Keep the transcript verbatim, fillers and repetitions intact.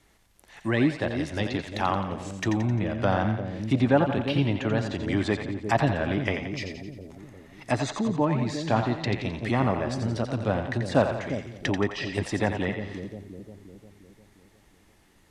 Raised at his native town of Thun near Bern, he developed a keen interest in music at an early age. As a schoolboy, he started taking piano lessons at the Bern Conservatory, to which, incidentally,